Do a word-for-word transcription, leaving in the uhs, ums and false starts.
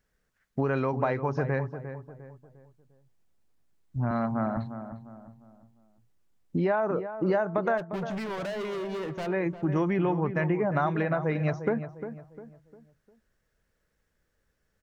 पूरे लोग बाइकों से थे। हाँ हाँ यार। यार पता है कुछ भी हो रहा है, ये ये साले जो भी लोग होते हैं, ठीक है नाम लेना सही नहीं है इस पे।